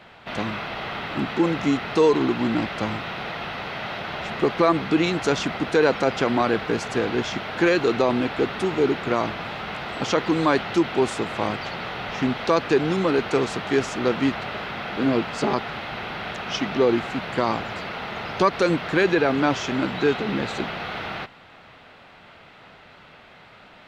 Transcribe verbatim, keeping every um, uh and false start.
Îmi pun viitorul în mâna Ta și proclam dorința și puterea Ta cea mare peste ele și cred, o Doamne, că Tu vei lucra așa cum numai Tu poți să o faci și în toate numele Tău să fie slăvit, înălțat și glorificat. Toată încrederea mea și nădejdea mea este